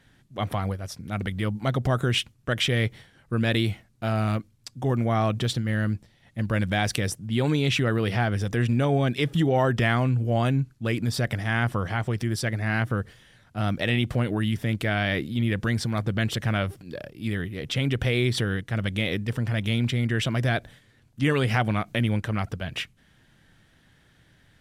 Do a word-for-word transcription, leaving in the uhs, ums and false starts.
I'm fine with. That's not a big deal. Michael Parkhurst, Brek Shea, Remedi, uh, Gordon Wild, Justin Merrim, and Brendan Vasquez. The only issue I really have is that there's no one, if you are down one late in the second half or halfway through the second half or um, at any point where you think uh, you need to bring someone off the bench to kind of either change a pace or kind of a, ga- a different kind of game changer or something like that, you don't really have one, anyone coming off the bench.